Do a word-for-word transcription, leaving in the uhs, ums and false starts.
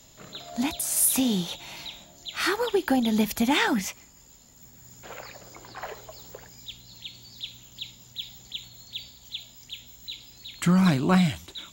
Let's see. How are we going to lift it out? Dry land.